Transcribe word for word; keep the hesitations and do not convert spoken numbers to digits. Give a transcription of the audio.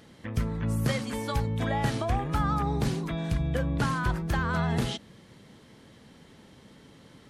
Saisissons tous les moments de partage.